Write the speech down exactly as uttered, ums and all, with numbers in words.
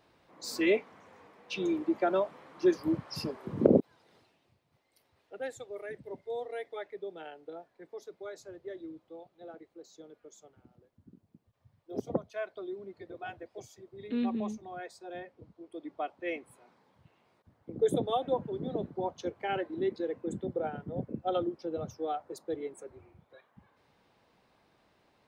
se ci indicano Gesù subito. Adesso vorrei proporre qualche domanda che forse può essere di aiuto nella riflessione personale. Non sono certo le uniche domande possibili, mm-hmm. ma possono essere un punto di partenza. In questo modo ognuno può cercare di leggere questo brano alla luce della sua esperienza di vita.